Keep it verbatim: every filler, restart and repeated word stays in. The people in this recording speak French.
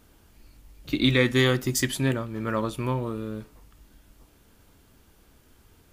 Il a d'ailleurs été exceptionnel, hein, mais malheureusement, euh,